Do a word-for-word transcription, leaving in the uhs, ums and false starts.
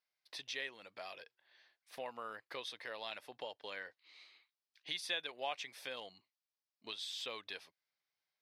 to Jalen about it, former Coastal Carolina football player. He said that watching film was so difficult.